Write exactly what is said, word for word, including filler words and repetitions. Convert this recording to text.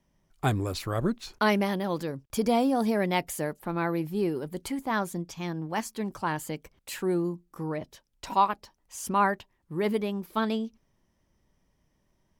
I'm Les Roberts. I'm Ann Elder. Today you'll hear an excerpt from our review of the two thousand ten Western classic True Grit. Taut, smart, riveting, funny.